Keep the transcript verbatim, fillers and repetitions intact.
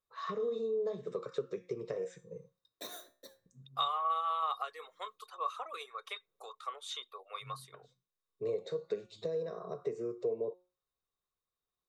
ハロウィンナイトとかちょっと行ってみたいですよね。あーあ、でも本当多分ハロウィンは結構楽しいと思いますよ。ね、ちょっと行きたいなーってずっと思